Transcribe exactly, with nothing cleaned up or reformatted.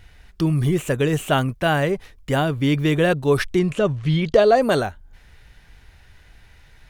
तुम्ही सगळे सांगताय त्या वेगवेगळ्या गोष्टींचा वीट आलाय मला.